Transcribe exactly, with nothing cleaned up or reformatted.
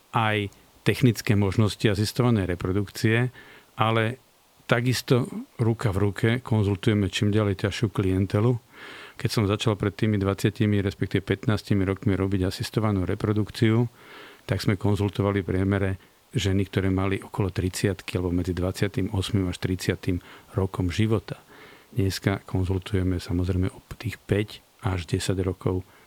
aj technické možnosti asistovanej reprodukcie, ale takisto ruka v ruke konzultujeme čím ďalej ťažšiu klientelu. Keď som začal pred tými dvadsiatimi, respektíve pätnástimi rokmi robiť asistovanú reprodukciu, tak sme konzultovali v priemere ženy, ktoré mali okolo tridsiatky alebo medzi dvadsiatym ôsmym až tridsiatym rokom života. Dneska konzultujeme samozrejme o tých päť až desať rokov